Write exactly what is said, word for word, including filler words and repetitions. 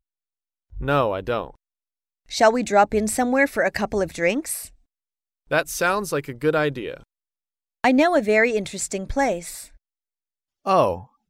No, I don't. Shall we drop in somewhere for a couple of drinks? That sounds like a good idea. I know a very interesting place. Oh,